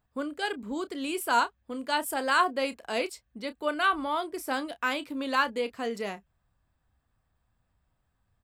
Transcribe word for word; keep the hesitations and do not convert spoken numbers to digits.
हुनकर भूत लिसा हुनका सलाह दैत अछि जे कोना मॉन्क सङ्ग आँखि मिला देखल जाय।